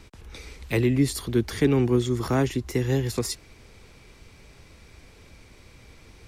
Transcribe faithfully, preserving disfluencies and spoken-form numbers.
Elle illustre de très nombreux ouvrages littéraires et scientifiques.